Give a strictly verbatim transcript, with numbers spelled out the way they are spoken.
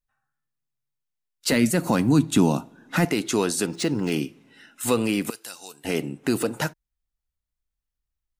Chạy ra khỏi ngôi chùa, hai thầy chùa dừng chân nghỉ. Vừa nghỉ vừa thở hổn hển. Tư vẫn thắc